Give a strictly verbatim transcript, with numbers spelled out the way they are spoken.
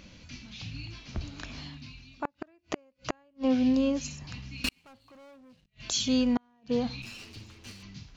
Покрытые тайны вниз по крови Чинаре.